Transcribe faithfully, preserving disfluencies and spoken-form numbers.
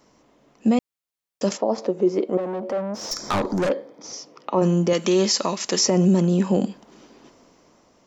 Many are forced to visit remittance outlets on their days off to send money home.